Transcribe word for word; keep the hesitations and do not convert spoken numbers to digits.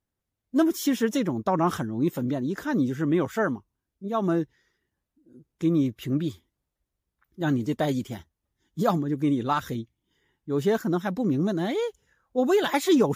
那么其实这种道长很容易分辨，一看你就是没有事儿嘛，要么给你屏蔽，让你这待几天，要么就给你拉黑。有些可能还不明白呢，哎，我未来是有